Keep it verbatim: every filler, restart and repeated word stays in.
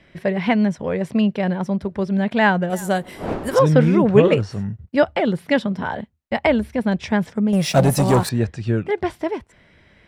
för hennes hår. Jag sminkade henne, alltså hon tog på sig mina kläder. Alltså så här, det var så, så roligt. Person. Jag älskar sånt här. Jag älskar sån här transformation. Ja, det tycker jag också är jättekul. Det är det bästa jag vet.